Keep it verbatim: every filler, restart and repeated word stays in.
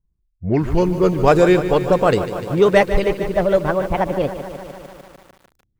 মুলফনগঞ্জ বাজারের পদ্মাপাড়ে প্রিয় ব্যাগ ফেলে কিছুটা হলেও ভাঙন ঠেকাতে পেরেছে।